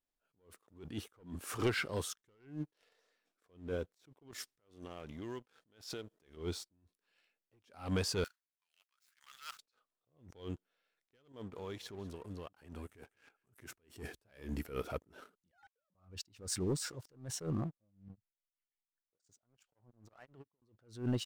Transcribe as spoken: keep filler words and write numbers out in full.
Wolfgang und ich kommen frisch aus Köln von der Zukunftspersonal Europe Messe, der größten H R-Messe, wie man sagt, und wollen gerne mal mit euch so unsere, unsere Eindrücke und Gespräche teilen, die wir dort hatten. Ja, war richtig was los auf der Messe, ne? Du hast das angesprochen, unsere Eindrücke, unsere persönlichen.